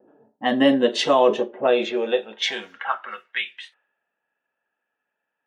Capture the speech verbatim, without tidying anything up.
and then the charger plays you a little tune, couple of beeps.